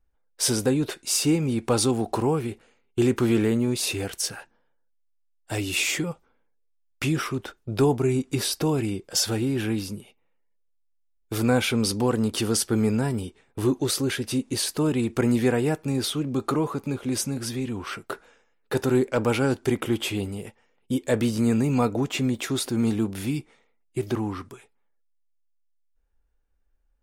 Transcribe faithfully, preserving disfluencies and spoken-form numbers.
создают семьи по зову крови или по велению сердца. А еще пишут добрые истории о своей жизни. В нашем сборнике воспоминаний вы услышите истории про невероятные судьбы крохотных лесных зверюшек, которые обожают приключения и объединены могучими чувствами любви и дружбы.